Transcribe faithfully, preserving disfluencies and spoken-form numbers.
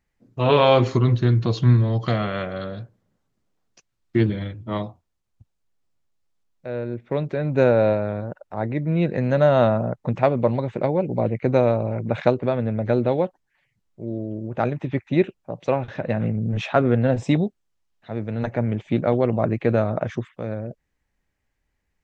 اه الفرونت اند تصميم مواقع، آه، كده يعني اه. الفرونت اند آه، عاجبني لان انا كنت حابب البرمجه في الاول، وبعد كده دخلت بقى من المجال دوت و- واتعلمت فيه كتير. فبصراحه خ- يعني مش حابب ان انا اسيبه، حابب ان انا اكمل فيه الاول وبعد كده اشوف